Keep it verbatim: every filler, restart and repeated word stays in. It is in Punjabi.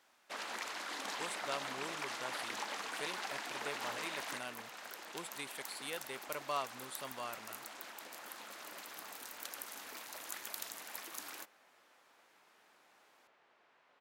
ਉਸ ਦਾ ਮੂਲ ਮੁੱਦਾ ਸੀ ਫਿਲਮ ਐਕਟਰ ਦੇ ਬਾਹਰੀ ਲੱਛਣਾਂ ਨੂੰ ਉਸ ਦੀ ਸ਼ਖਸੀਅਤ ਦੇ ਪ੍ਰਭਾਵ ਨੂੰ ਸੰਵਾਰਨਾ.